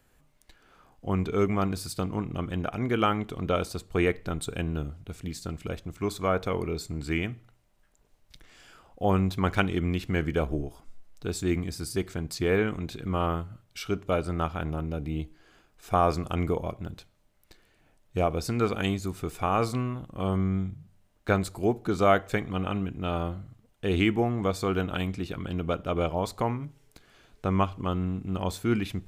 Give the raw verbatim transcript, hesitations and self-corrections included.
Und irgendwann ist es dann unten am Ende angelangt und da ist das Projekt dann zu Ende. Da fließt dann vielleicht ein Fluss weiter oder es ist ein See. Und man kann eben nicht mehr wieder hoch. Deswegen ist es sequenziell und immer schrittweise nacheinander die Phasen angeordnet. Ja, was sind das eigentlich so für Phasen? Ähm, ganz grob gesagt fängt man an mit einer Erhebung. Was soll denn eigentlich am Ende dabei rauskommen? Dann macht man einen ausführlichen